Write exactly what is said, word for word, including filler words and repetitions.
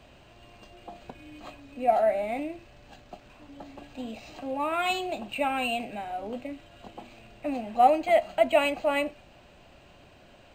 We are in the slime giant mode, and we'll go into a giant slime.